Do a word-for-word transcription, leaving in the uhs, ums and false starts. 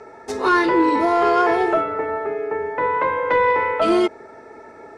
One more.